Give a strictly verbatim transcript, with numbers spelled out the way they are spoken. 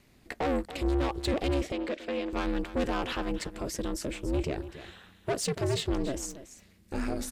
oh, can you not do anything good for the environment without having to post it on social media? What's your position on this? I have